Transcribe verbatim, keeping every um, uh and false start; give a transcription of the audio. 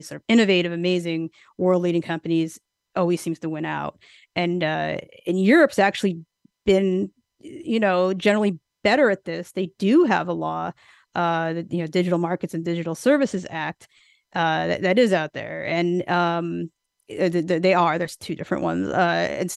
sort of innovative, amazing, world-leading companies always seems to win out. And uh, in Europe's actually been, you know, generally better at this. They do have a law, uh, the, you know, Digital Markets and Digital Services Act, uh, that, that is out there. And um, they, they are, there's two different ones. Uh, and